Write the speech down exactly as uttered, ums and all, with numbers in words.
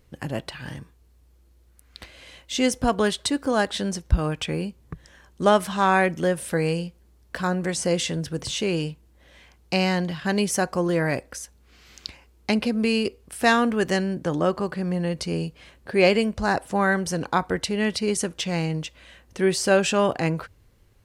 at a time. She has published two collections of poetry, Love Hard, Live Free, Conversations with She, and Honeysuckle Lyrics, and can be found within the local community, creating platforms and opportunities of change through social and